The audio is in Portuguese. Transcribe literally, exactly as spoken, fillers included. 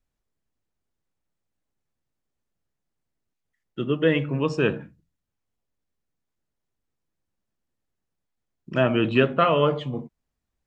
Tudo bem com você? Ah, meu dia tá ótimo.